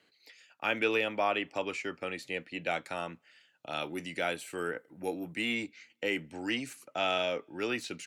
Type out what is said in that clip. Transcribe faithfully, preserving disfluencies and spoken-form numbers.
I'm Billy Embody, publisher of Pony Stampede dot com, uh, with you guys for what will be a brief, uh, really subscribe.